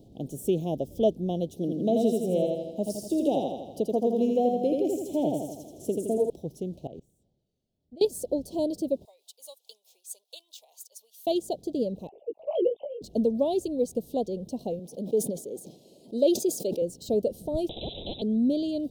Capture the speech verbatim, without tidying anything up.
and to see how the flood management measures here have stood up to probably their biggest test since they were put in place. This alternative approach is of increasing interest as we face up to the impact of climate change and the rising risk of flooding to homes and businesses. Latest figures show that five million